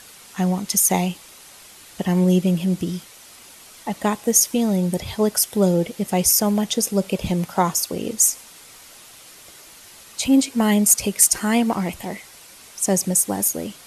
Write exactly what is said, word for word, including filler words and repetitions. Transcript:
I want to say, but I'm leaving him be. I've got this feeling that he'll explode if I so much as look at him crossways. Changing minds takes time, Arthur, says Miss Leslie.